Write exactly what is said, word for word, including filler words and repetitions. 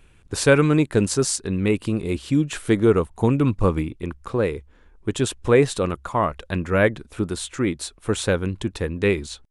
The ceremony consists in making a huge figure of Kondampavi in clay, which is placed on a cart and dragged through the streets for seven to ten days.